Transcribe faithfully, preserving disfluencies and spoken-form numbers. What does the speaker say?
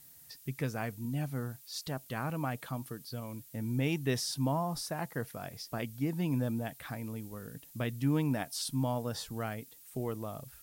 because I've never stepped out of my comfort zone and made this small sacrifice by giving them that kindly word, by doing that smallest right for love.